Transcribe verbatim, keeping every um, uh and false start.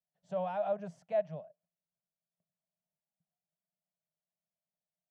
So I, I would just schedule it.